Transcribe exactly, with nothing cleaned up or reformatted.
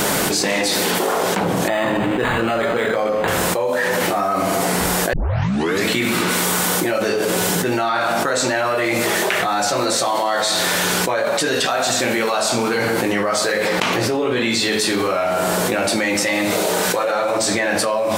the Saints. And this is another clear coat oak. Um, to keep, you know, the the knot personality, uh, some of the saw marks, but to the touch, it's going to be a lot smoother than your rustic. It's a little bit easier to, uh, you know, to maintain. But uh, once again, it's all